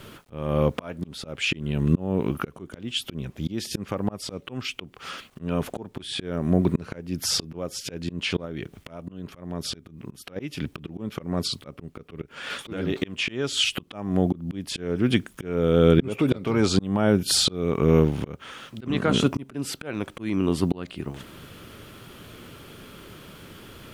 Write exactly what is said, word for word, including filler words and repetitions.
по одним сообщениям, но какое количество нет. Есть информация о том, что в корпусе могут находиться двадцать один человек. По одной информации это строители, по другой информации о том, которые дали эм че эс, что там могут быть люди, ребята, ну, которые занимаются в... Да мне кажется, это не принципиально, кто именно заблокирован.